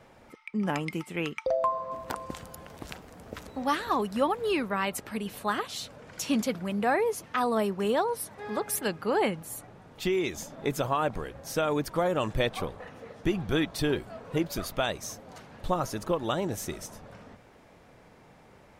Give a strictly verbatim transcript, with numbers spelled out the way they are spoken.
ninety-three. Wow, your new ride's pretty flash. Tinted windows, alloy wheels, looks the goods. Cheers. It's a hybrid, so it's great on petrol. Big boot too, heaps of space. Plus, it's got lane assist.